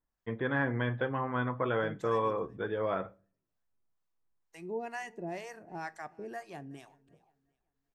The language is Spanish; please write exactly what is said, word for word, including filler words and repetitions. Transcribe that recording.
¿Quién tienes en mente más o menos para el evento de Cónchale, llevar? tengo ganas de traer a Capela y a Neutro.